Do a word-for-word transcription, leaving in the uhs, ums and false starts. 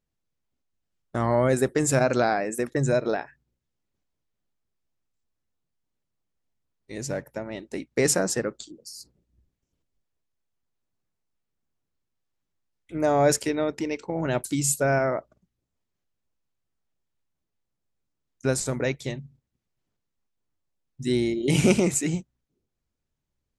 No, es de pensarla, es de pensarla. Exactamente. Y pesa cero kilos. No, es que no tiene como una pista. ¿La sombra de quién? Sí, sí.